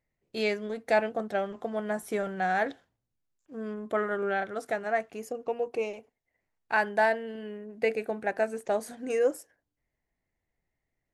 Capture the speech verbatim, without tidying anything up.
y es muy caro encontrar uno como nacional. Mm, por lo regular, los que andan aquí son como que andan de que con placas de Estados Unidos.